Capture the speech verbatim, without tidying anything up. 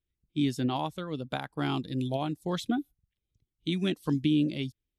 He is an author with a background in law enforcement. He went from being a